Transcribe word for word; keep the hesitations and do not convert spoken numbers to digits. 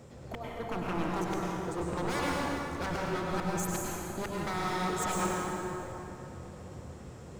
Cuatro componentes básicos. El primero, el doble humanista, y va a ser